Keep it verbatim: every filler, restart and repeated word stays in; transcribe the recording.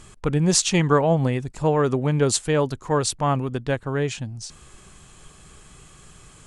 But in this chamber only, the color of the windows failed to correspond with the decorations.